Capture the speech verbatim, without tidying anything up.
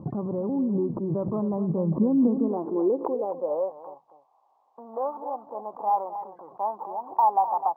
sobre un líquido con la intención de que las moléculas de este logren penetrar en su sustancia a la capacidad